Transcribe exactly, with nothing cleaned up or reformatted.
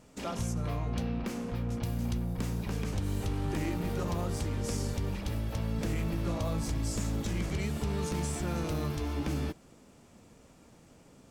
Dê-me doses, dê-me doses de gritos insanos.